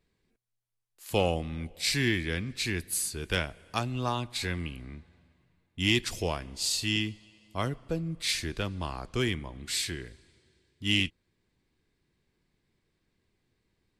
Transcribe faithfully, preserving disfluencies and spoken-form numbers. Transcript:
奉至仁至慈的安拉之名，以喘息而奔驰的马队盟誓，以